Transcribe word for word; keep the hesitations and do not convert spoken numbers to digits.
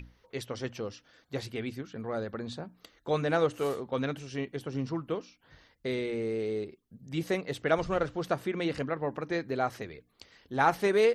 estos hechos Jasikevičius en rueda de prensa, condenado esto, condenando estos, estos insultos. Eh, dicen, esperamos una respuesta firme y ejemplar por parte de la A C B. La A C B